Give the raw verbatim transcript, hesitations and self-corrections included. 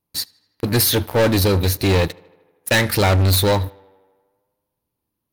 But this record is oversteered. Thanks loudness war.